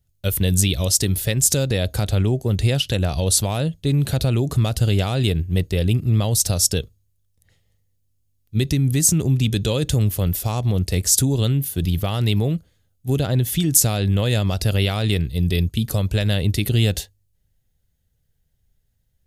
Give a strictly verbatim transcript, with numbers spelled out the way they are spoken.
Öffnen Sie aus dem Fenster der Katalog- und Herstellerauswahl den Katalog Materialien mit der linken Maustaste. Mit dem Wissen um die Bedeutung von Farben und Texturen für die Wahrnehmung wurde eine Vielzahl neuer Materialien in den P COM Planner integriert.